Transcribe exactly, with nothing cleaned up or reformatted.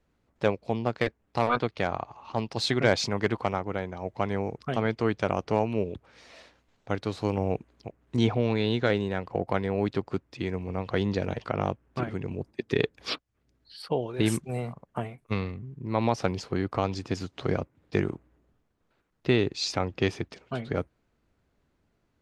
でもこんだけ貯めときゃ半年ぐらいはしのげるかなぐらいなお金をはい。貯めといたら、あとはもう割とその日本円以外になんかお金を置いとくっていうのもなんかいいんじゃないかなっていはい。うふうに思ってて、そうでで、今すね。はい。うん、今まさにそういう感じでずっとやってる。で、資産形成っていうのをちょはい。っとやっ